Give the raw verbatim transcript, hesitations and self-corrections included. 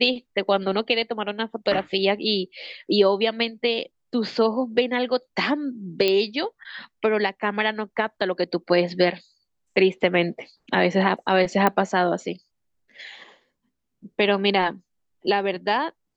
triste cuando uno quiere tomar una fotografía y, y obviamente tus ojos ven algo tan bello, pero la cámara no capta lo que tú puedes ver, tristemente. A veces ha, a veces ha pasado así. Pero mira, la verdad.